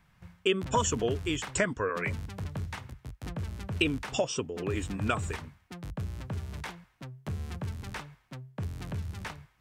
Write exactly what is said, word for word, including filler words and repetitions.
Impossible is temporary. Impossible is nothing.